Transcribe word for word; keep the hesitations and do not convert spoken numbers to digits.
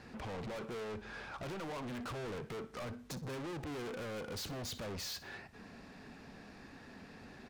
pod, like the, I don't know what I'm going to call it, but I, there will be a, a, a small space